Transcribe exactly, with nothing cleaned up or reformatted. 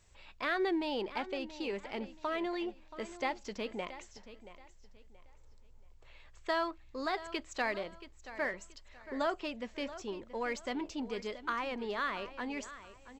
and the main F A Qs, and finally, the steps to take next. So, let's get started. First, locate the fifteen or seventeen digit I M E I on your